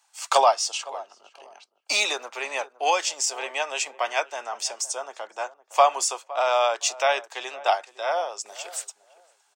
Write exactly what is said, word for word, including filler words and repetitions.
в классе школьном, например. Или, например, очень современная, очень понятная нам всем сцена, когда Фамусов э, читает календарь, да, значит,